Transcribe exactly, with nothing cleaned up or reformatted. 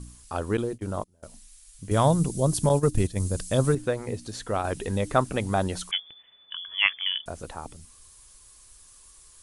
I really do not know. Beyond once more repeating that everything is described in the accompanying manuscript as it happened.